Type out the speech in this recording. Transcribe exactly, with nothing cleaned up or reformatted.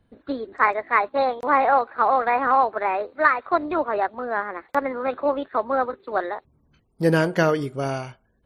จีนขายก็ขายแพงไว้ออกเขาออกได้เขาออกบ่ได้หลายคนอยู่เขาอยากเมื่อหั่นน่ะถ้ามันเป็นโควิดเขาเมื่อบ่ส่วนแล้วยะนางกล่าวอีกว่า